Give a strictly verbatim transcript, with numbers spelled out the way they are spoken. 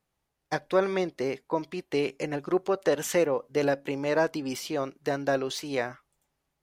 Actualmente compite en el grupo tercero de la Primera División de Andalucía.